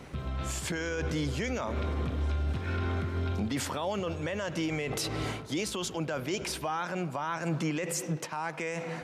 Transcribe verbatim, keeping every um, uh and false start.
Für die Jünger, die Frauen und Männer, die mit Jesus unterwegs waren, waren die letzten Tage